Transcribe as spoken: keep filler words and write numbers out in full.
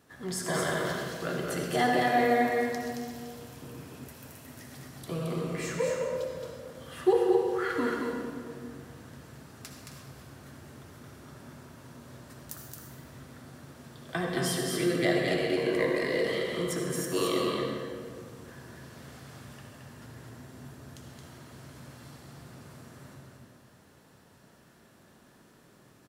I'm just gonna rub it together. And I just really gotta get it in there good into the skin.